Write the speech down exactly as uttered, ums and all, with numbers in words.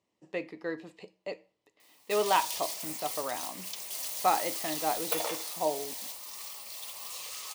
big group of people. There were laptops and stuff around, but it turns out it was just this whole